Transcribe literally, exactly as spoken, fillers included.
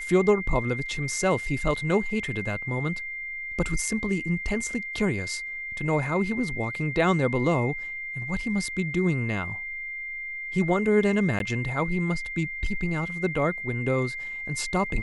Fyodor Pavlovich himself he felt no hatred at that moment, but was simply intensely curious to know how he was walking down there below and what he must be doing now. He wondered and imagined how he must be peeping out of the dark windows and stopping